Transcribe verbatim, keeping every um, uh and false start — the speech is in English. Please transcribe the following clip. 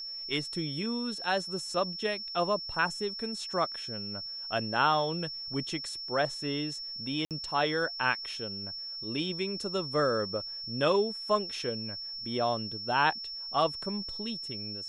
is to use as the subject of a passive construction a noun which expresses the entire action, leaving to the verb no function beyond that of completing the